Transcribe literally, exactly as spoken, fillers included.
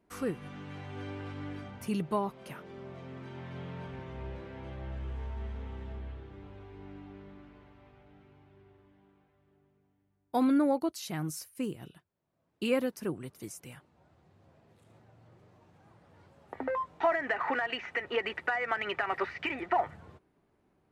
sju. Tillbaka. Om något känns fel är det troligtvis det. Har den där journalisten Edith Bergman inget annat att skriva om?